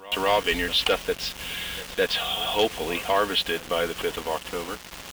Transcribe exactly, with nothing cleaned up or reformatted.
raw vineyard stuff that's that's hopefully harvested by the fifth of October.